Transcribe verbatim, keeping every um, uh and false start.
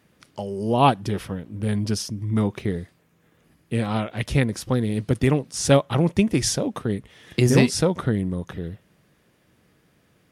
a lot different than just milk here. Yeah, I, I can't explain it, but they don't sell. I don't think they sell Korean. Is they it, don't sell Korean milk here.